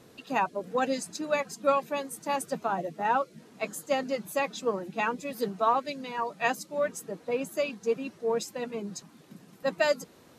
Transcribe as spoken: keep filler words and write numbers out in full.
Recap of what his two ex-girlfriends testified about: extended sexual encounters involving male escorts that they say Diddy forced them into. The feds